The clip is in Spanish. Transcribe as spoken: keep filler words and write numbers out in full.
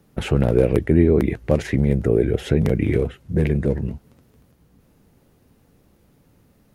una zona de recreo y esparcimiento de los señoríos del entorno.